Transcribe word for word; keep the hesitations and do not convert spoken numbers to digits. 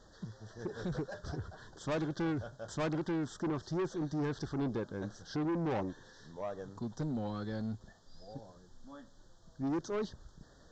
zwei, Drittel, zwei Drittel Skin of Tears und die Hälfte von den Dead Ends. Schönen guten Morgen. Morgen. Guten Morgen. Moin. Moin. Wie geht's euch?